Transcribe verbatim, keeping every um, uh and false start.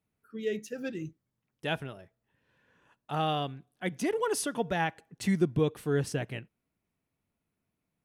creativity. Definitely. Um, I did want to circle back to the book for a second.